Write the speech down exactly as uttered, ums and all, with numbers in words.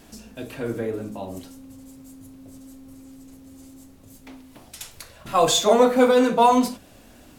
a covalent bond. How strong a covalent bond?